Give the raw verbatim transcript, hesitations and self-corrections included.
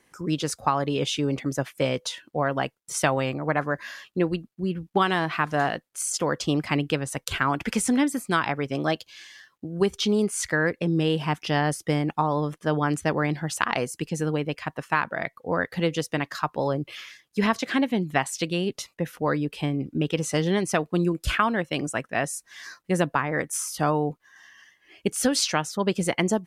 egregious quality issue in terms of fit or like sewing or whatever, you know, we we want to have the store team kind of give us a count, because sometimes it's not everything. Like with Janine's skirt, it may have just been all of the ones that were in her size because of the way they cut the fabric, or it could have just been a couple. And you have to kind of investigate before you can make a decision. And so when you encounter things like this, as a buyer, it's so It's so stressful because it ends up